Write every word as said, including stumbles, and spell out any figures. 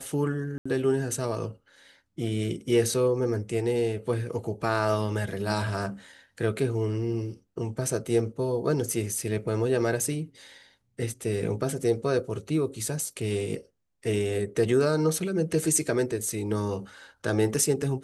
full de lunes a sábado. Y, y eso me mantiene pues ocupado, me relaja. Creo que es un, un pasatiempo, bueno, si, si le podemos llamar así, este, un pasatiempo deportivo quizás que eh, te ayuda no solamente físicamente, sino también te sientes un